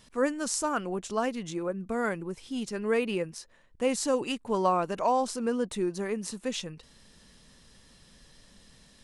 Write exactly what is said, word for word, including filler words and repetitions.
For in the sun which lighted you and burned with heat and radiance, they so equal are that all similitudes are insufficient.